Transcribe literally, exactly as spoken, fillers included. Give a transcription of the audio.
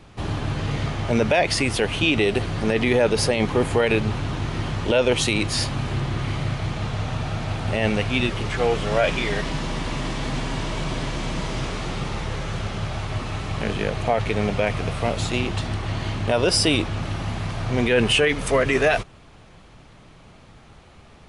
And the back seats are heated, and they do have the same perforated leather seats. And the heated controls are right here. There's your pocket in the back of the front seat. Now this seat, I'm going to go ahead and show you before I do that.